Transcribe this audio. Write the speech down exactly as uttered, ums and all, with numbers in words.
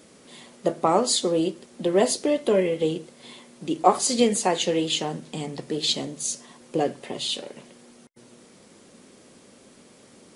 the pulse rate, the respiratory rate, the oxygen saturation, and the patient's blood pressure.